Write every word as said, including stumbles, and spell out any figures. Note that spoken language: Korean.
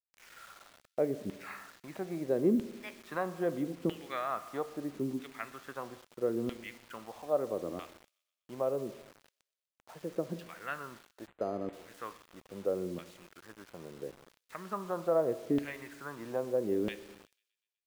알겠습니다. 이석기 기자님, 네. 지난주에 미국 정부가 기업들이 중국의 반도체 장비 수출하려면 미국 정부 허가를 받아라. 이 말은 사실상 하지 말라는 뜻이다라고 해석이 된다는 말씀도 해주셨는데, 삼성전자랑 에스케이하이닉스는 일 년간 예외